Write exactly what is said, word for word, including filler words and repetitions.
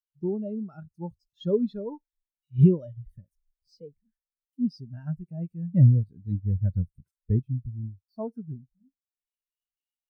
doornemen. Maar het wordt sowieso heel erg vet. Zeker. Je zit me aan te kijken. Ja, ja ik denk, jij gaat ook op Patreon beginnen. Zal ik dat doen?